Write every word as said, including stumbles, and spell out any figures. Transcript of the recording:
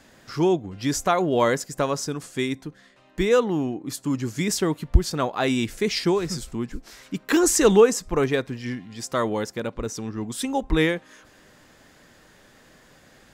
jogo de Star Wars que estava sendo feito pelo estúdio Visceral, que por sinal a E A fechou esse estúdio e cancelou esse projeto de, de Star Wars que era para ser um jogo single player.